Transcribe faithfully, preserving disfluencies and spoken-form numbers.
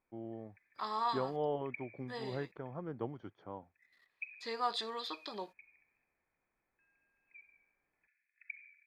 아, 영어도 공부할 네. 겸 하면 너무 좋죠. 제가 주로 썼던 어